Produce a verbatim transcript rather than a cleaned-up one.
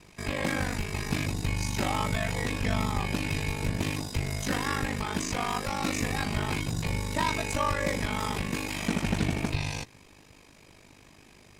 Strawberry gum, drowning my sorrows in the cafeteria.